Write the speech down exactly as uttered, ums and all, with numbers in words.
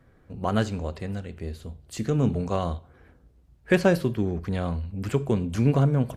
많아진 것 같아, 옛날에 비해서. 지금은 뭔가 회사에서도 그냥 무조건 누군가 한 명